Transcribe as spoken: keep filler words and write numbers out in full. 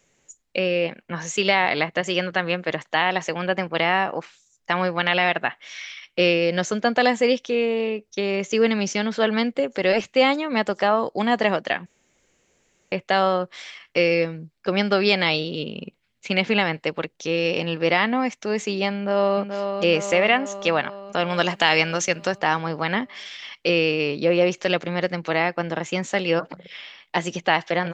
Eh, no sé si la, la está siguiendo también, pero está la segunda temporada, uf, está muy buena la verdad. Eh, no son tantas las series que, que sigo en emisión usualmente, pero este año me ha tocado una tras otra. He estado eh, comiendo bien ahí cinéfilamente, porque en el verano estuve siguiendo eh, Severance, que bueno, todo el mundo la estaba viendo, siento, estaba muy buena. Eh, yo había visto la primera temporada cuando recién salió, así que estaba esperando